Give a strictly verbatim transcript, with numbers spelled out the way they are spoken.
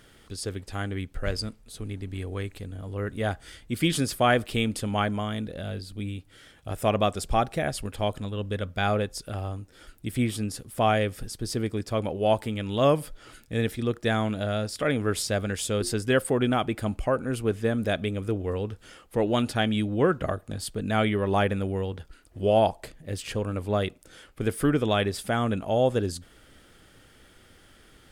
specific time to be present. So we need to be awake and alert. Yeah, Ephesians five came to my mind as we uh, thought about this podcast. We're talking a little bit about it. Um, Ephesians five specifically talking about walking in love. And then if you look down, uh, starting in verse seven or so, it says, "Therefore do not become partners with them, that being of the world. For at one time you were darkness, but now you are light in the world. Walk as children of light. For the fruit of the light is found in all that is